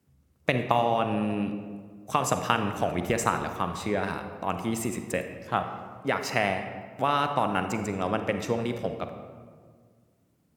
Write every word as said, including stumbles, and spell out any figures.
เป็นตอนความสัมพันธ์ของวิทยาศาสตร์และความเชื่อค่ะตอนที่สี่สิบเจ็ดครับอยากแชร์ว่าตอนนั้นจริงๆแล้วมันเป็นช่วงที่ผมกับ